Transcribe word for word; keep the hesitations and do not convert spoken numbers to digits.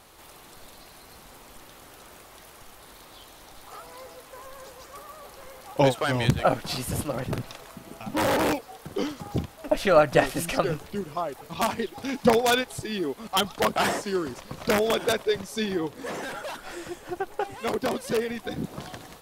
Oh, Who's playing no. music? Oh, Jesus Lord. I feel our death is coming. Dude, hide. Hide. Don't let it see you. I'm fucking serious. Don't let that thing see you. No, don't say anything.